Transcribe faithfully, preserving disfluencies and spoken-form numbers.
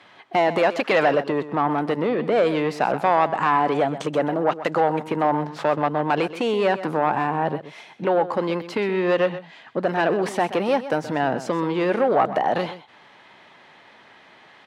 Det jag tycker är väldigt utmanande nu, det är ju så här, vad är egentligen en återgång till någon form av normalitet? Vad är lågkonjunktur? Och den här osäkerheten som, jag, som ju råder.